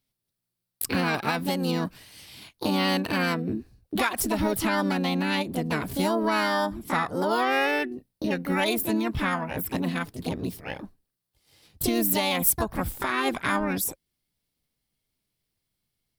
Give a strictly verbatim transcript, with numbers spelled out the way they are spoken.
uh, a venue. And um, got to the hotel Monday night, did not feel well. Thought, Lord, your grace and your power is going to have to get me through. Tuesday, I spoke for five hours